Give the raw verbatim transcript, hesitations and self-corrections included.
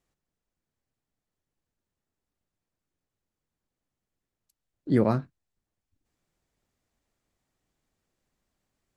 有啊。